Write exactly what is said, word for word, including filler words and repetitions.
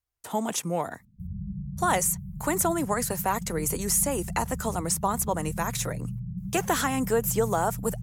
so much more. Plus, Quince only works with factories that use safe, ethical, and responsible manufacturing. Get the high-end goods you'll love